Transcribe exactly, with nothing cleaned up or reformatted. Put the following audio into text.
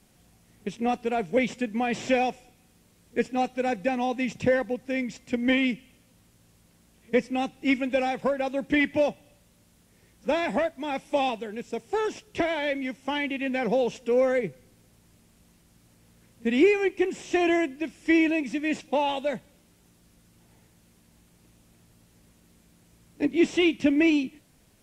It's not that I've wasted myself. It's not that I've done all these terrible things to me. It's not even that I've hurt other people. I hurt my father, and it's the first time you find it in that whole story that he even considered the feelings of his father. And you see, to me,